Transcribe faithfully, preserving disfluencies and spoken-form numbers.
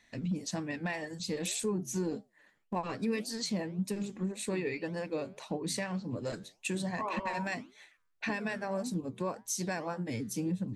产品上面卖的那些数字，哇，因为之前就是不是说有一个那个头像什么的，就是还拍卖拍卖到了什么多几百万美金什么